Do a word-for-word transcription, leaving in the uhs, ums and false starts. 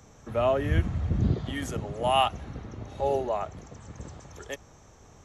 Valued, use it a lot, whole lot.